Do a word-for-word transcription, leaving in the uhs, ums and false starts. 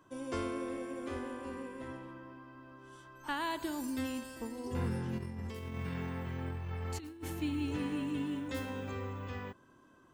I don't need for you to feel